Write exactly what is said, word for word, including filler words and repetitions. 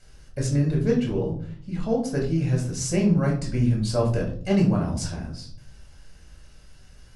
As an individual, he holds that he has the same right to be himself that anyone else has.